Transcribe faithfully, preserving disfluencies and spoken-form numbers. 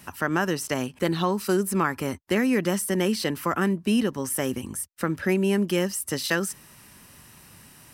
for Mother's Day, then Whole Foods Market. They're your destination for unbeatable savings, from premium gifts to shows.